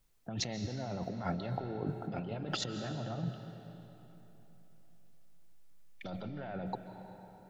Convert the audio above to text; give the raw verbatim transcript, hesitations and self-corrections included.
Đan sen tính ra là cũng bằng giá của bằng giá Pepsi bán ở đó, là tính ra là cũng